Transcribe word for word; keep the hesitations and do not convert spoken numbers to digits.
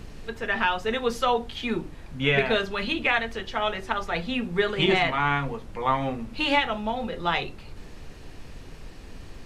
to the house, and it was so cute. Yeah. Because when he got into Charlie's house, like he really his had his mind was blown. He had a moment like